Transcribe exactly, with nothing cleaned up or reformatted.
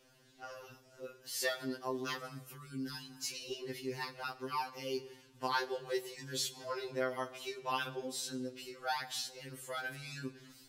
uh, seven eleven through nineteen. If you have not brought a Bible with you this morning, there are pew Bibles in the pew racks in front of you.